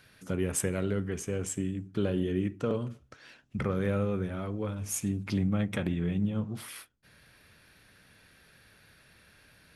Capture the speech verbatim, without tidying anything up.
Gustaría hacer algo que sea así, playerito, rodeado de agua, así, clima caribeño. Uf,